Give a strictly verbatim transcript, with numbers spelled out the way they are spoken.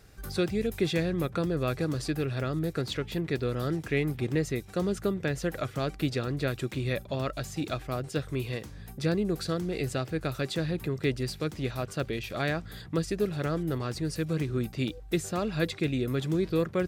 Saudi अरब के शहर मक्का में वाक़ा मस्जिद उल हराम में कंस्ट्रक्शन के दौरान क्रेन गिरने से कम अज़ कम पैंसठ अफराद की जान जा चुकी है और अस्सी अफराद जख्मी हैं। जानी नुकसान में इजाफे का खदशा है क्योंकि जिस वक्त यह हादसा पेश आया मस्जिद उल हराम नमाजियों से भरी हुई थी। इस साल हज के लिए मजमूई तौर पर